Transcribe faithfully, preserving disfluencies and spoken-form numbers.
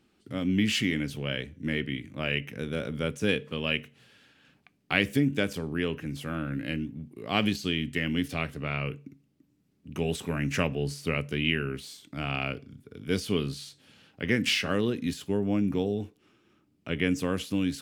uh, Mishi in his way, maybe. Like, that, that's it. But, like, I think that's a real concern. And obviously, Dan, we've talked about goal-scoring troubles throughout the years. Uh, this was, against Charlotte, you score one goal. Against Arsenal, you